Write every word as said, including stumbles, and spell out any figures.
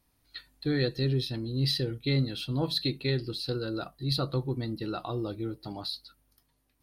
Töö- ja terviseminister Jevgeni Ossinovski keeldus sellele lisadokumendile alla kirjutamast.